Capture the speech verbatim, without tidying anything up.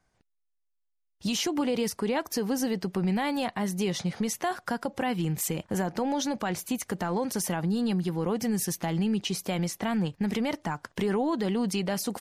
Еще более резкую реакцию вызовет упоминание о здешних местах, как о провинции. Зато можно польстить каталонца сравнением его родины с остальными частями страны. Например, так. Природа, люди и досуг